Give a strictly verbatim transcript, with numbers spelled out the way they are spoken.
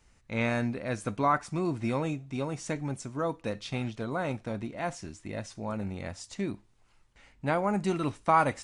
And as the blocks move, the only, the only segments of rope that change their length are the S's, the S one and the S two. Now I want to do a little thought experiment.